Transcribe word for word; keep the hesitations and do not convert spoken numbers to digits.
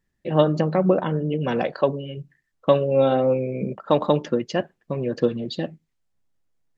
hơn trong các bữa ăn nhưng mà lại không không ờ, không không thừa chất, không nhiều thừa nhiều chất.